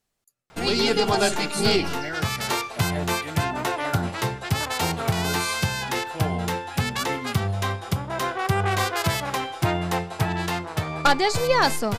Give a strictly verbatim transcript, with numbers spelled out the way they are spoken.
Ми їдемо на пікнік. А де ж м'ясо?